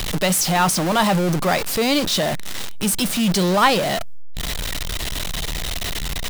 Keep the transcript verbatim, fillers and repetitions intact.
the best house, I want to have all the great furniture, is if you delay it,